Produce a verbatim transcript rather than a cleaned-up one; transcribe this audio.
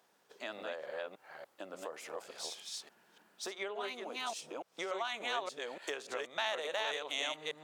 in there in the first office. See, your language, your language is dramatically